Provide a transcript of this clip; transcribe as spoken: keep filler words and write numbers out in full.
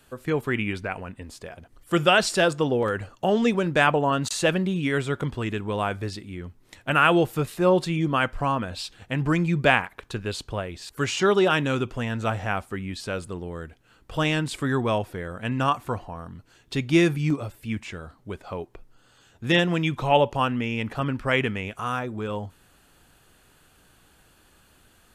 or feel free to use that one instead. For thus says the Lord, only when Babylon's seventy years are completed will I visit you, and I will fulfill to you my promise and bring you back to this place. For surely I know the plans I have for you, says the Lord, plans for your welfare and not for harm, to give you a future with hope. Then when you call upon me and come and pray to me, I will